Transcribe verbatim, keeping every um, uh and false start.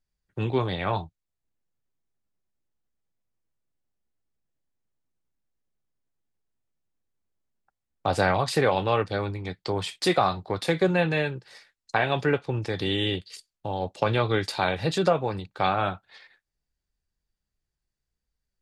궁금해요. 맞아요. 확실히 언어를 배우는 게 또 쉽지가 않고, 최근에는 다양한 플랫폼들이 어, 번역을 잘 해주다 보니까